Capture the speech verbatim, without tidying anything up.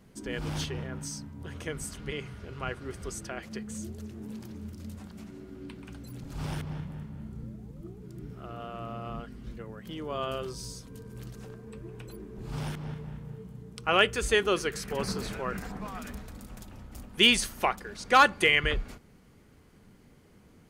stand a chance against me and my ruthless tactics. Uh, go where he was. I like to save those explosives for it. These fuckers. God damn it.